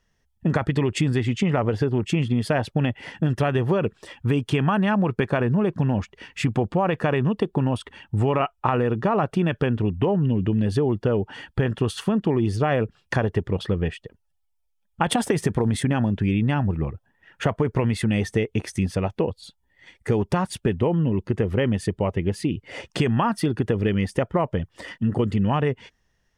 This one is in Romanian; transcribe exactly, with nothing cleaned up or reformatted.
În capitolul cincizeci și cinci, la versetul cinci din Isaia spune: într-adevăr, vei chema neamuri pe care nu le cunoști și popoare care nu te cunosc vor alerga la tine pentru Domnul Dumnezeul tău, pentru Sfântul lui Israel care te proslăvește. Aceasta este promisiunea mântuirii neamurilor și apoi promisiunea este extinsă la toți. Căutați pe Domnul câte vreme se poate găsi, chemați-l câte vreme este aproape. În continuare,